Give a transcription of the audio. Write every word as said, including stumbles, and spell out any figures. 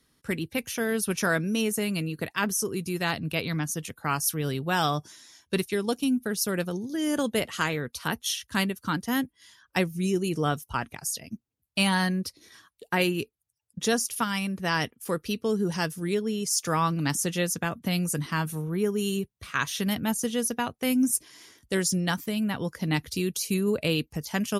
pretty pictures, which are amazing, and you could absolutely do that and get your message across really well. But if you're looking for sort of a little bit higher touch kind of content, I really love podcasting. And I just find that for people who have really strong messages about things and have really passionate messages about things, there's nothing that will connect you to a potential